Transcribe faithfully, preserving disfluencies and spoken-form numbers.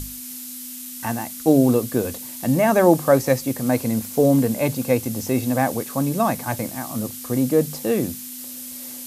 And they all look good. And now they're all processed, you can make an informed and educated decision about which one you like. I think that one looks pretty good too.